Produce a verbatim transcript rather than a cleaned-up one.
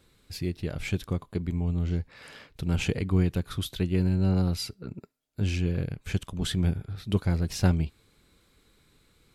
siete a všetko, ako keby možno, že to naše ego je tak sústredené na nás, že všetko musíme dokázať sami.